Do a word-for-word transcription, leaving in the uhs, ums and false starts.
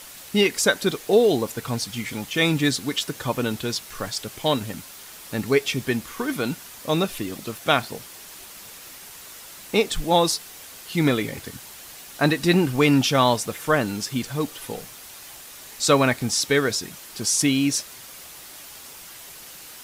He accepted all of the constitutional changes which the Covenanters pressed upon him, and which had been proven on the field of battle. It was humiliating, and it didn't win Charles the friends he'd hoped for. So when a conspiracy to seize